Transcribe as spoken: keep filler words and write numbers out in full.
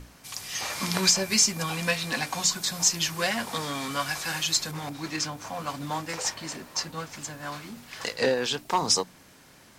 Vous savez si dans la construction de ces jouets, on en référait justement au goût des enfants, on leur demandait ce, qu'ils, ce dont ils avaient envie? euh, Je pense.